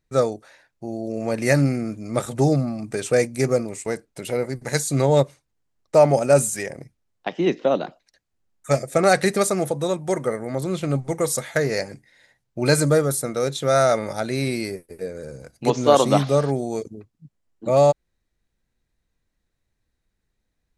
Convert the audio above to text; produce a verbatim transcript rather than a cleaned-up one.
كده و... ومليان مخدوم بشوية جبن وشوية مش عارف ايه، بحس ان هو طعمه ألذ يعني. اكيد فعلا. ف... فانا اكلتي مثلا المفضلة البرجر، وما اظنش ان البرجر صحية يعني. ولازم بقى يبقى السندوتش بقى عليه آه، جبنة مستردة. شيدر و اه